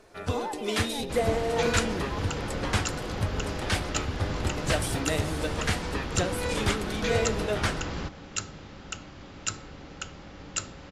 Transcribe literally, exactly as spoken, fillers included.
Put me down. Just remember, just you remember.